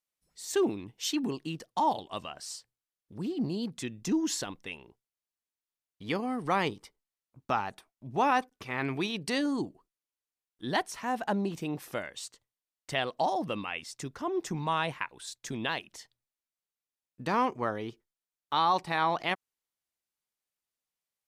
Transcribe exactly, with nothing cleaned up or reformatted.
Soon she will eat all of us. We need to do something. You're right. But what can we do? Let's have a meeting first. Tell all the mice to come to my house tonight. Don't worry. I'll tell everyone.